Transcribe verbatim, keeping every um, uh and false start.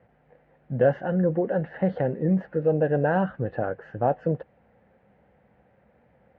Das Angebot an Fächern, insbesondere nachmittags, war zum